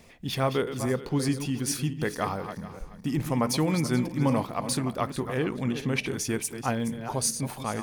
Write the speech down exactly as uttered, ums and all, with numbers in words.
Ich habe sehr positives Feedback erhalten. Die Informationen sind immer noch absolut aktuell und ich möchte es jetzt allen kostenfrei